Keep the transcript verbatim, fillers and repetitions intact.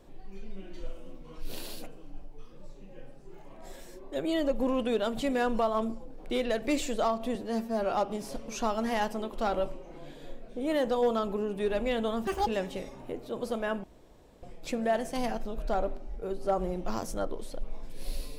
Yenə də qürur duyuram ki, mənim balam deyirlər beş yüz altı yüz nəfər uşağın həyatını qutarıb. Yenə də onunla qürur duyuram, yenə də ona fəxrləm ki, heç olmasa mənim kimlərinsə həyatını qutarıb öz canının bahasına da olsa.